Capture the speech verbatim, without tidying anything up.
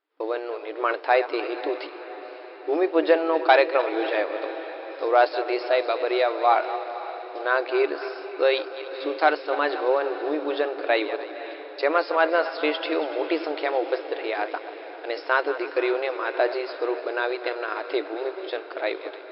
ભવનનું નિર્માણ થાય તે હેતુથી ભૂમિપૂજનનો કાર્યક્રમ યોજાયો હતો. સૌરાષ્ટ્ર દેસાઈ બાબરિયા વાળ ના ઘેર સુથાર સમાજ ભવન ભૂમિપૂજન કરાયું હતું, જેમાં સમાજના શ્રેષ્ઠીઓ મોટી સંખ્યામાં ઉપસ્થિત રહ્યા હતા અને સાત દીકરીઓને માતાજી સ્વરૂપ બનાવી તેમના હાથે ભૂમિપૂજન કરાયું હતું.